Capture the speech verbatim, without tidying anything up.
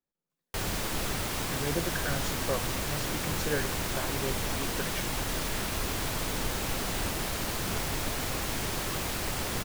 The rate of occurrence of both must be considered in evaluating the equation.